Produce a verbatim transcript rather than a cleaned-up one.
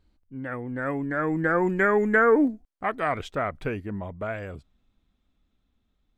No, no, no, no, no, no. I gotta stop taking my baths.